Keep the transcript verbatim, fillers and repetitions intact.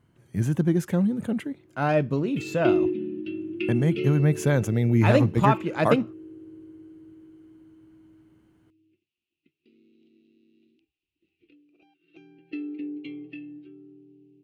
Is it the biggest county in the country? I believe so. It make it would make sense. I mean, we I have think a bigger... Popu- I our, think...